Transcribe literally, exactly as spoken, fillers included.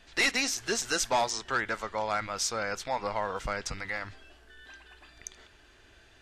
These, this, this boss is pretty difficult, I must say. It's one of the harder fights in the game.